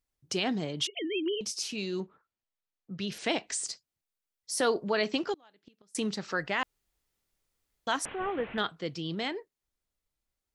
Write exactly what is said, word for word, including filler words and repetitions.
damage and they need to be fixed. So what I think a lot of people seem to forget, cholesterol is not the demon.